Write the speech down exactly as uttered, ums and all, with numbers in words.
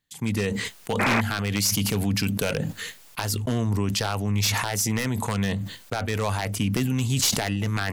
میده با این همه ریسکی که وجود داره، از عمر و جوونیش هزینه میکنه و به راحتی بدون هیچ دلیل